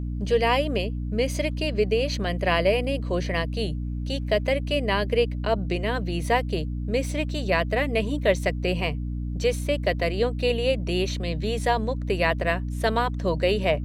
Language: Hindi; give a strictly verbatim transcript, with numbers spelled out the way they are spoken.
जुलाई में, मिस्र के विदेश मंत्रालय ने घोषणा की कि कतर के नागरिक अब बिना वीज़ा के मिस्र की यात्रा नहीं कर सकते हैं, जिससे कतरियों के लिए देश में वीज़ा मुक्त यात्रा समाप्त हो गई है।